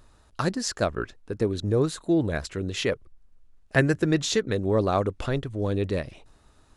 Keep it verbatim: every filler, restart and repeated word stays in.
I discovered that there was no schoolmaster in the ship, and that the midshipmen were allowed a pint of wine a day.